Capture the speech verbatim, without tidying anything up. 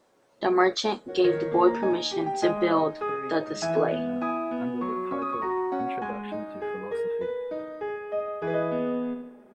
The merchant gave the boy permission to build the display. Under the title Introduction to Philosophy.